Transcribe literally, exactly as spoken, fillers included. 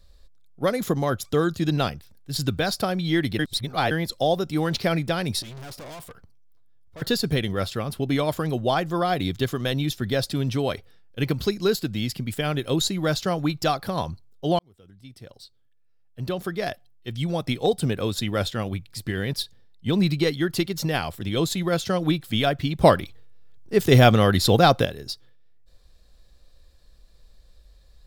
Running from March third through the ninth, this is the best time of year to get experience all that the Orange County dining scene has to offer. Participating restaurants will be offering a wide variety of different menus for guests to enjoy, and a complete list of these can be found at O C restaurant week dot com, along with other details. And don't forget, if you want the ultimate O C Restaurant Week experience, you'll need to get your tickets now for the O C Restaurant Week V I P party, if they haven't already sold out, that is.